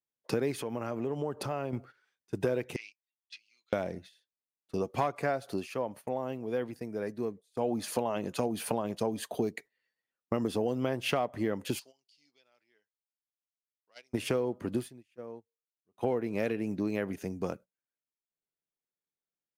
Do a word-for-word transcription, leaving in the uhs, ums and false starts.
today. So I'm going to have a little more time to dedicate to you guys, to the podcast, to the show. I'm flying with everything that I do. It's always flying. It's always flying. It's always quick. Remember, it's a one-man shop here. I'm just one Cuban out here writing the show, producing the show, recording, editing, doing everything. But